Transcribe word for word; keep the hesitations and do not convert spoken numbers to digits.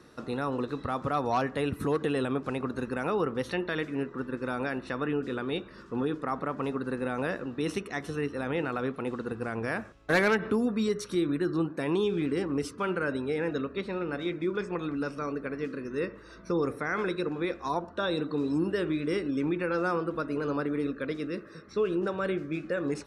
பார்த்தீங்கன்னா உங்களுக்கு ப்ராப்பராக வால் டைல் ஃப்ளோர் டைல் எல்லாமே பண்ணி கொடுத்துருக்காங்க. ஒரு வெஸ்டர்ன் டாய்லெட் யூனிட் கொடுத்துருக்காங்க. அண்ட் ஷவர் யூனிட் எல்லாமே ரொம்பவே ப்ராப்பராக பண்ணி கொடுத்துருக்காங்க. பேசிக் ஆக்சசரிஸ் எல்லாமே நல்லாவே பண்ணி கொடுத்துருக்காங்க. அழகான டூ பிஹெச்கே வீடு, இதுவும் தனி வீடு, மிஸ் பண்ணுறாதீங்க. ஏன்னா இந்த லொக்கேஷனில் நிறைய டியூப்ளெக்ஸ் மாடல் வில்லாஸ் தான் வந்து கிடச்சிட்டு இருக்குது. ஸோ ஒரு ஃபேமிலிக்கு ரொம்பவே ஆப்டாக இருக்கும் இந்த வீடு. லிமிட்டடாக தான் வந்து பார்த்திங்கன்னா இந்த மாதிரி வீடுகள் கிடைக்கிது. ஸோ இந்த மாதிரி வீட்டை மிஸ்